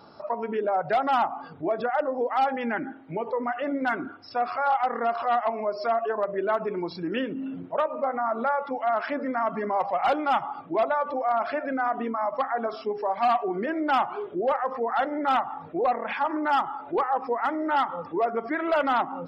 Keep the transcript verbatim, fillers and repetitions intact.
احفظ بلادنا واجعله آمنا مطمئنا سخاء رخاء وسائر بلاد المسلمين. ربنا لا تؤاخذنا بما فعلنا ولا تؤاخذنا بما فعل السفهاء منا واعف عنا وارحمنا واعف عنا واغفر لنا